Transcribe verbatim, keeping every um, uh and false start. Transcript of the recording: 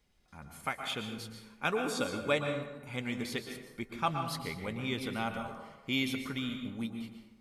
and factions, and also when Henry the Sixth becomes king, when he is an adult, he is a pretty weak